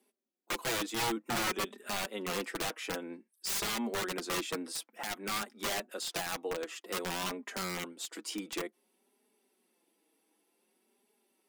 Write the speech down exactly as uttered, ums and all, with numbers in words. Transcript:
quickly, as you noted uh, in your introduction, some organizations have not yet established a long-term strategic